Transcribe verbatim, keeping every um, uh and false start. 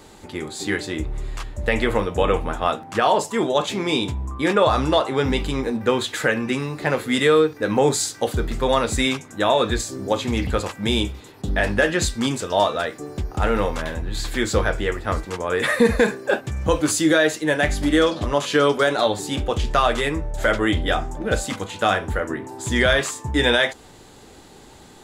Thank you, seriously. Thank you from the bottom of my heart. Y'all still watching me, even though I'm not even making those trending kind of videos that most of the people want to see. Y'all are just watching me because of me, and that just means a lot. Like, I don't know, man. I just feel so happy every time I think about it. Hope to see you guys in the next video. I'm not sure when I'll see Pochita again. February, yeah. I'm gonna see Pochita in February. See you guys in the next